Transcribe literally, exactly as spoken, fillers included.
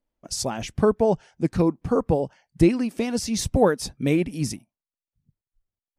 slash purple, the code PURPLE, Daily Fantasy Sports Made Easy.